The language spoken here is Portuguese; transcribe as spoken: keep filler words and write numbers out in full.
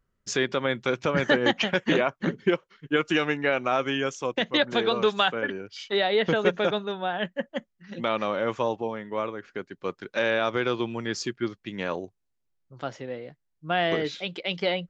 Sim, também, te- também tem aqui. Yeah. Eu, eu tinha-me enganado e ia só tipo a É para milhas de Gondomar. férias. E aí, este ali para Gondomar. Não, não, é o Valbom em Guarda que fica tipo a tri- é à beira do município de Pinhel. Não faço ideia. Mas Pois. em que, em que, em